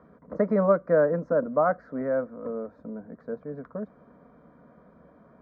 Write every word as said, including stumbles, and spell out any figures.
Taking a look uh, inside the box, we have uh, some accessories, of course.